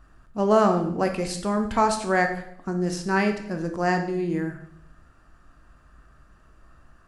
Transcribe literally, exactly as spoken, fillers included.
alone like a storm-tossed wreck on this night of the glad new year.